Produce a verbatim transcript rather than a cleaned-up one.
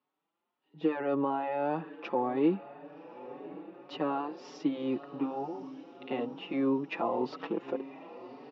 Jeremiah Choi, Chia Shi Lu, and Hugh Charles Clifford.